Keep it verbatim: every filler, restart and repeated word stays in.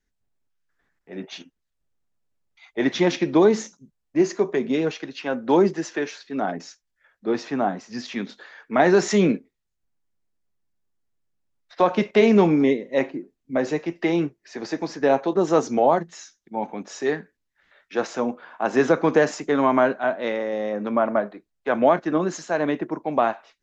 Ele tinha. Ele tinha, acho que dois, desse que eu peguei, eu acho que ele tinha dois desfechos finais. Dois finais distintos. Mas assim, só que tem no meio, é que, mas é que tem, se você considerar todas as mortes que vão acontecer, já são, às vezes acontece que numa, é, numa armadilha, que a morte não necessariamente é por combate.